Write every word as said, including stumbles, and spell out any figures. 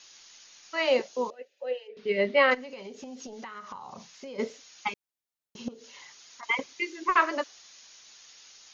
我也我我也觉得这样就感觉心情大好，吃也是开心，就是他们的